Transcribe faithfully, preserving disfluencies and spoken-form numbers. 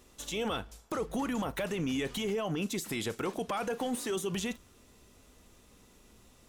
Estima? Procure uma academia que realmente esteja preocupada com seus objetivos.